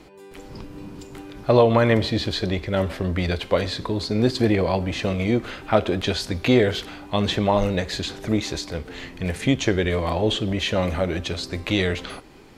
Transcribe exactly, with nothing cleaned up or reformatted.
Hello, my name is Yusuf Sadiq and I'm from B Dutch Bicycles. In this video I'll be showing you how to adjust the gears on the Shimano Nexus three system. In a future video I'll also be showing how to adjust the gears